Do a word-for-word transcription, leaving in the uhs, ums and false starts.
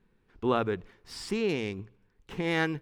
Beloved, seeing can